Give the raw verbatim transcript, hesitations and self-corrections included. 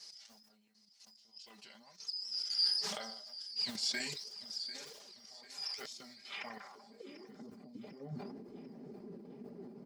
So getting on. Uh, as you can see, you can see, you can see, Tristan,